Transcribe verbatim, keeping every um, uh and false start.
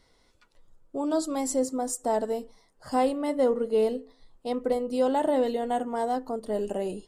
Unos meses más tarde, Jaime de Urgel emprendió la rebelión armada contra el rey.